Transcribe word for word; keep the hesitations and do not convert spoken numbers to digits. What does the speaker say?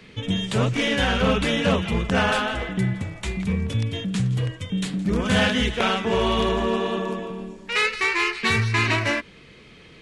Tokina lobilo puta Tuna likambo